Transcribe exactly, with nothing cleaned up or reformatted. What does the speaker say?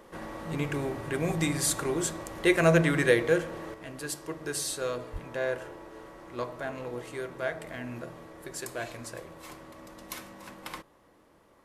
you need to remove these screws, take another D V D writer and just put this uh, entire lock panel over here back and uh, fix it back inside.